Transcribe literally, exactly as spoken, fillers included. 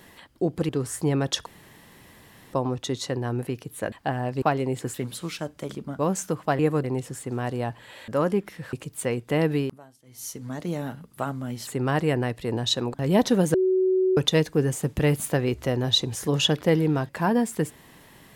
U pridu s Njemačkom pomoći će nam Vikica. Hvaljeni su svim slušateljima. Gostu, hvaljeni su si Marija Dodik, Vikice i tebi. Vas i si Marija, vama i si Marija, najprije našemu. Ja ću vas za početku da se predstavite našim slušateljima. Kada ste